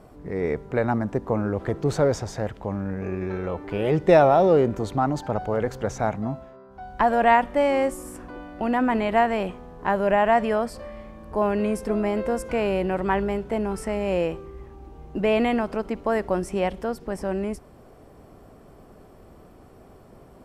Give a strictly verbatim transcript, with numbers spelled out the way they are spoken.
eh, plenamente con lo que tú sabes hacer, con lo que Él te ha dado en tus manos para poder expresar, ¿no? Adorarte es una manera de adorar a Dios con instrumentos que normalmente no se ven en otro tipo de conciertos, pues son